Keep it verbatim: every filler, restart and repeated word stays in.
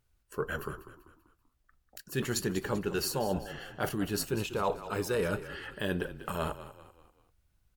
forever. It's interesting to come to this psalm after we just finished out Isaiah, and uh,